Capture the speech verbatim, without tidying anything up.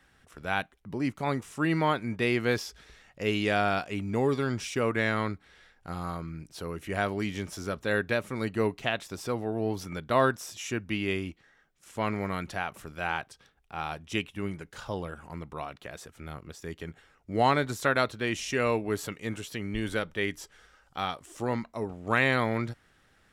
for that. I believe calling Fremont and Davis a uh, a Northern Showdown. Um, so if you have allegiances up there, definitely go catch the Silver Wolves and the Darts. Should be a fun one on tap for that. Uh, Jake doing the color on the broadcast, if I'm not mistaken. Wanted to start out today's show with some interesting news updates uh, from around